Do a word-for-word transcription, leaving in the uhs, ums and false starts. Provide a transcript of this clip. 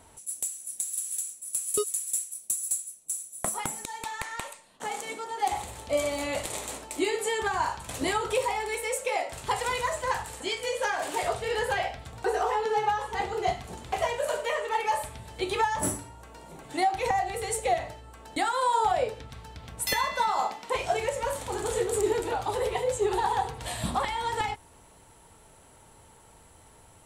ということで、えー、YouTuber 寝起き早食い選手権始まりました。ジージーさん、はい、起きてください。まずおはようございます。はい、こんでタイム測定始まります。いきます。寝起き早食い選手権、よーいスタート。はい、お願いします。ポテトチップスミルクお願いします。おはようございます。